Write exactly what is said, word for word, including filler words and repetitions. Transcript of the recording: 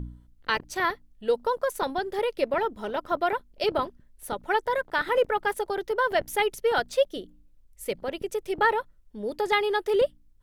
ଆଚ୍ଛା, ଲୋକଙ୍କ ସମ୍ବନ୍ଧରେ କେବଳ ଭଲ ଖବର ଏବଂ ସଫଳତାର କାହାଣୀ ପ୍ରକାଶ କରୁଥିବା ୱେବ୍‌ସାଇଟ୍ସ ବି ଅଛି କି? ସେପରି କିଛି ଥିବାର ମୁଁ ତ ଜାଣି ନଥିଲି।